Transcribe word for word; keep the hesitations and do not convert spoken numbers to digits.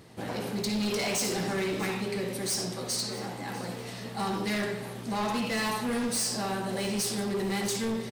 If we do need to exit in a hurry, it might be good for some folks to go out that way. Um, there are lobby bathrooms, uh, the ladies' room and the men's room.